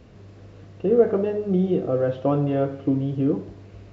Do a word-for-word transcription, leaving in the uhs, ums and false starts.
can you recommend me a restaurant near Clunny Hill